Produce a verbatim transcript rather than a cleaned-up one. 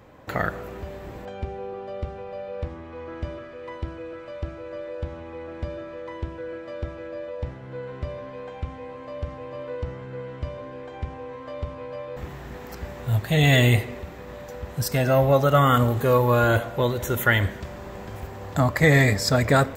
car. Okay, this guy's all welded on. We'll go uh, weld it to the frame. Okay, so I got